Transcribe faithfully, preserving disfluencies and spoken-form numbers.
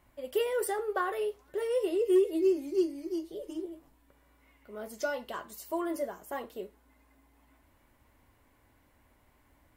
To kill somebody, please. Come on, there's a giant gap. Just fall into that. Thank you.